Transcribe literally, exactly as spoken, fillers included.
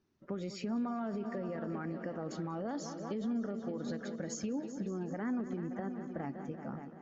La posició melòdica i harmònica dels modes és un recurs expressiu d'una gran utilitat pràctica.